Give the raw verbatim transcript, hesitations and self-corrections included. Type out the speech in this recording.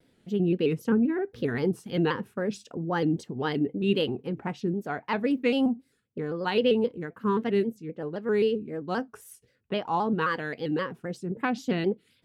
you based on your appearance in that first one-to-one meeting. Impressions are everything. Your lighting, your confidence, your delivery, your looks, they all matter in that first impression.